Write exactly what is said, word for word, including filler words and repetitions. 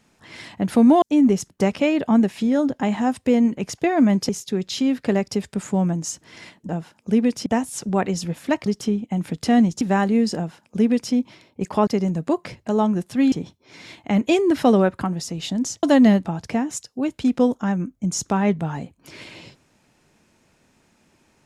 And for more in this decade on the field, I have been experimenting to achieve collective performance of liberty. That's what is reflectivity and fraternity, values of liberty, equality in the book along the three. And in the follow-up conversations, the Nerd podcast with people I'm inspired by.